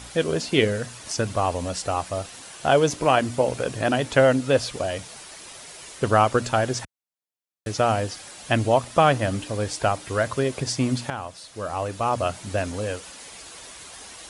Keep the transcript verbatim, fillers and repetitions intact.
"It was here," said Baba Mustafa. "I was blindfolded, and I turned this way." The robber tied his, his eyes and walked by him till they stopped directly at Cassim's house, where Ali Baba then lived.